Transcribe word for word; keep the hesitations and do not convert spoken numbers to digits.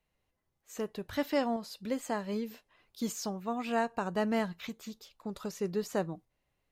Cette préférence blessa Rive qui s'en vengea par d'amères critiques contre ces deux savants.